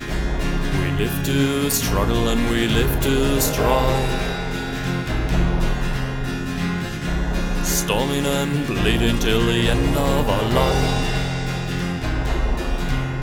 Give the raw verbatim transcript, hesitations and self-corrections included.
We live to struggle and we live to strive, storming and bleeding till the end of our life.